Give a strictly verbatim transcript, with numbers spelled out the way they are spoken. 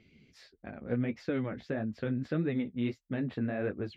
Uh, it makes so much sense. And something you mentioned there that was